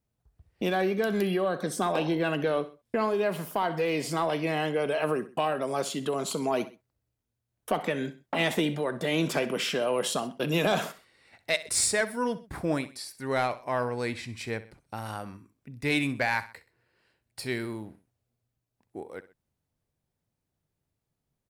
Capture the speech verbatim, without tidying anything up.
You know, you go to New York, it's not like you're going to go, you're only there for five days. It's not like you're going to go to every part unless you're doing some, like, fucking Anthony Bourdain type of show or something, you know? At several points throughout our relationship, um, dating back to